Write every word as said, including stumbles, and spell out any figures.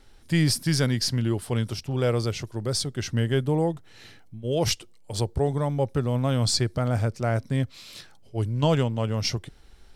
tíz-tíz millió forintos túlárazásokról beszélünk, és még egy dolog, most az a programban például nagyon szépen lehet látni, hogy nagyon-nagyon sok